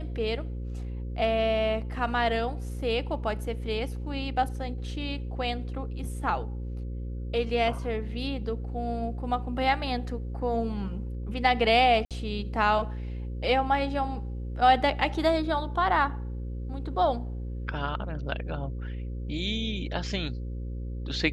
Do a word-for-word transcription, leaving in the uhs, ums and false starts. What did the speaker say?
tempero, é, camarão seco, pode ser fresco, e bastante coentro e sal. Ele é servido com, com um acompanhamento, com vinagrete e tal. É uma região, é da, aqui da região do Pará. Muito bom. Cara, legal. E, assim, eu sei